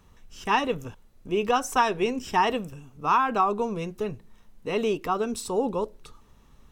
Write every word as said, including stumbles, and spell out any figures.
Kjerv. Vi ga sauene kjerv hver dag om vinteren. Det liker dem så godt.